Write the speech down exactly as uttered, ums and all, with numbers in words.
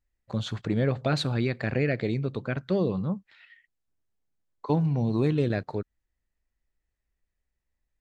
con sus primeros pasos ahí a carrera queriendo tocar todo, ¿no? ¿Cómo duele la columna?